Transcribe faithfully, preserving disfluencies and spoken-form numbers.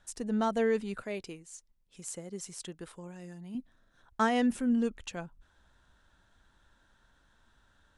"To the mother of Eucrates," he said as he stood before Ione, "I am from Leuctra."